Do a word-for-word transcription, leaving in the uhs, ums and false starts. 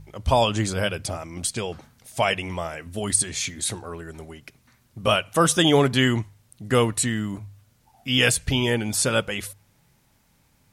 apologies ahead of time. I'm still fighting my voice issues from earlier in the week. But first thing you want to do, go to E S P N and set up a